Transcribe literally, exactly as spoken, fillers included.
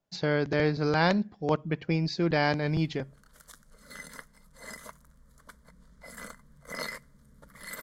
Sir, there is a land port between Sudan and Egypt.